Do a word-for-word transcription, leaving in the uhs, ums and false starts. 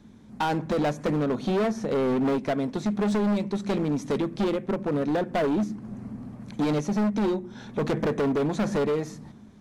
ante las tecnologías, eh, medicamentos y procedimientos que el Ministerio quiere proponerle al país, y en ese sentido lo que pretendemos hacer es